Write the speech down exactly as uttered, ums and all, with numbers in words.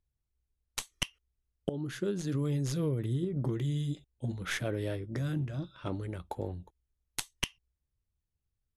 Omushozi Rwenzori guri omu sharo ya Uganda hamwe na Congo.